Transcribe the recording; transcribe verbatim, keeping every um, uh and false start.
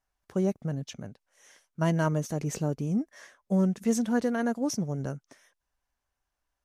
Projektmanagement. Mein Name ist Alice Laudin und wir sind heute in einer großen Runde.